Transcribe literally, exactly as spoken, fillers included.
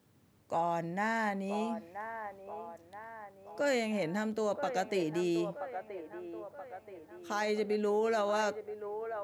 ก่อนหน้านี้ก็ยังเห็นทำตัวปกติดีใครจะไปรู้ล่ะว่า